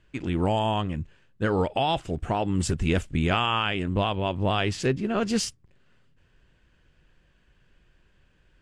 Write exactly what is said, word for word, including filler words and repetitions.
completely wrong, and there were awful problems at the F B I and blah, blah, blah. He said, you know, just